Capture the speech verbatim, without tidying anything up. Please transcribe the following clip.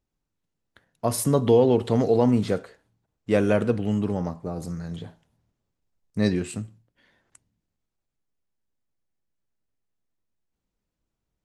Aslında doğal ortamı olamayacak yerlerde bulundurmamak lazım bence. Ne diyorsun?